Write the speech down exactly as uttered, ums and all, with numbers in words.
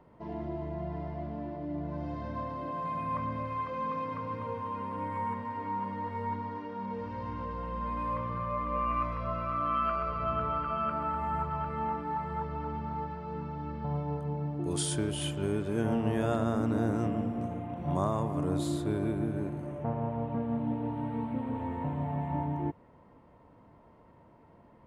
Bu süslü dünyanın mavrası,